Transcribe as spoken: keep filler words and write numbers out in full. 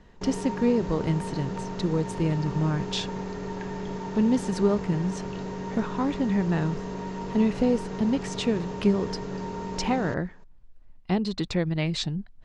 disagreeable incidents towards the end of March, when Missus Wilkins, her heart in her mouth, and her face a mixture of guilt, terror, and determination,